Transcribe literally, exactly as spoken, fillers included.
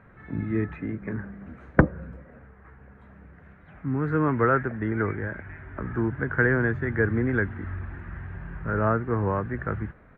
ये ठीक है ना। मौसम में बड़ा तब्दील हो गया है। अब धूप में खड़े होने से गर्मी नहीं लगती, रात को हवा भी काफ़ी